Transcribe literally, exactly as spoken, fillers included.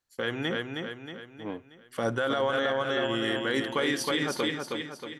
فاهمني فاهمني فاهمني فده لو انا لو انا بقيت كويس فيها. طيب